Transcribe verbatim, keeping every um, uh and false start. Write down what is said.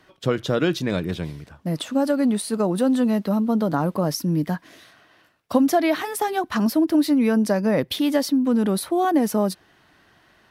절차를 진행할 예정입니다. 네, 추가적인 뉴스가 오전 중에 또 한 번 더 나올 것 같습니다. 검찰이 한상혁 방송통신위원장을 피의자 신분으로 소환해서